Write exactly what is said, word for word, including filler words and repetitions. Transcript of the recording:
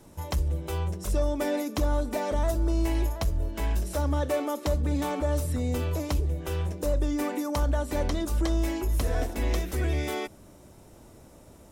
So many girls that I meet, some of them are fake behind the scene. Baby, you the one that set me free. Set me free.